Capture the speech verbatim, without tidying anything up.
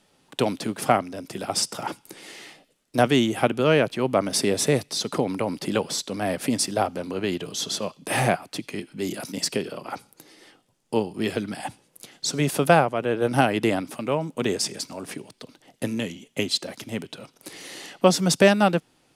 De tog fram den till Astra. När vi hade börjat jobba med C S ett så kom de till oss. De är, finns i labben bredvid oss och sa det här tycker vi att ni ska göra. Och vi höll med. Så vi förvärvade den här idén från dem och det är C S noll fjorton. En ny H D A C inhibitor. Vad som är spännande